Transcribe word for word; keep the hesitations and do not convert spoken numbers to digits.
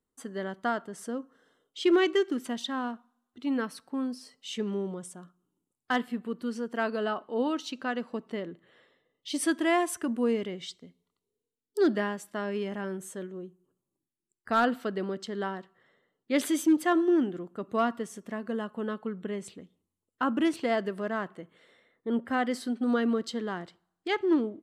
de la tată său și mai dădu-ți așa prin ascuns și mumă sa. Ar fi putut să tragă la oricare hotel și să trăiască boierește. Nu de asta îi era însă lui. Calfă de măcelar, el se simțea mândru că poate să tragă la conacul Breslei, a Breslei adevărate, în care sunt numai măcelari, iar nu